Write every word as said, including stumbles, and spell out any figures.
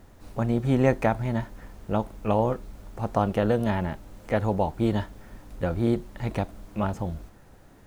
วันนี้พี่เรียกแก๊ปให้นะแล้วแล้วพอตอนแกเลิกงานอ่ะแกโทรบอกพี่นะเดี๋ยวพี่ให้แก๊ปมาส่ง